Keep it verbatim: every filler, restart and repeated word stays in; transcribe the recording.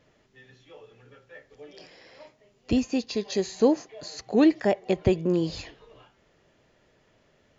тысяча часов сколько это дней